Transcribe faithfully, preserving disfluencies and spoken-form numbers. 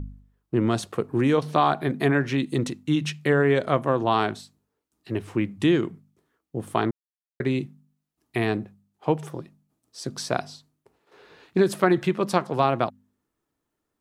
We must put real thought and energy into each area of our lives. And if we do, we'll find clarity and, hopefully, success. You know, it's funny, people talk a lot about